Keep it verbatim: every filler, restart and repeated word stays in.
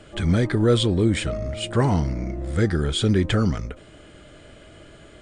to make a resolution, strong, vigorous, and determined.